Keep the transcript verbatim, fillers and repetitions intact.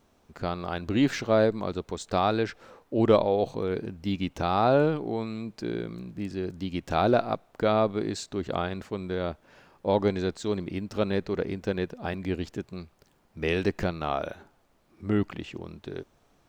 kann einen Brief schreiben, also postalisch oder auch äh, digital. Und ähm, diese digitale Abgabe ist durch einen von der Organisation im Intranet oder Internet eingerichteten Meldekanal möglich. Und äh,